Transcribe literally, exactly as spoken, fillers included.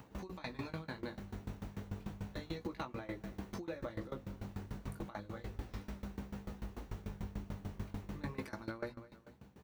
พูดไปแม่งก็เท่านั้นน่ะไอ้เหี้ยกูทำอะไรพูดอะไรไปก็ก็ไปเลยเว้ยแม่งไม่กลับมาแล้วเว้ย